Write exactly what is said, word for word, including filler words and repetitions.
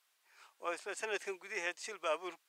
oo isla sanadkan gudaheed shil baabuur